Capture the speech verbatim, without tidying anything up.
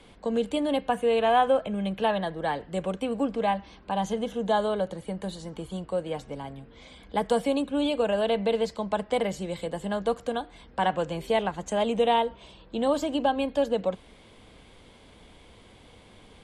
convirtiendo un espacio degradado en un enclave natural, deportivo y cultural para ser disfrutado los trescientos sesenta y cinco días del año. La actuación incluye corredores verdes con parterres y vegetación autóctona para potenciar la fachada litoral y nuevos equipamientos deportivos.